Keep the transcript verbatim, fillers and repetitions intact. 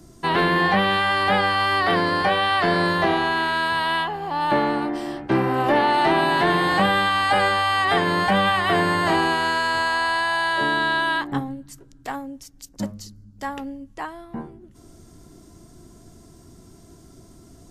down, down, down.